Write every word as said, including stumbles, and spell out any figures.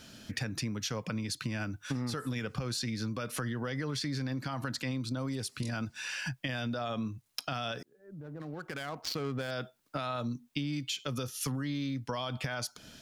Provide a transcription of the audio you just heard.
ten team would show up on E S P N, mm-hmm. certainly the postseason. But for your regular season in conference games, no E S P N. And um, uh, they're going to work it out so that um, each of the three broadcast